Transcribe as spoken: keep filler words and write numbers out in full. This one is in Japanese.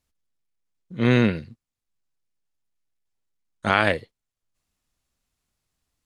うん。はい。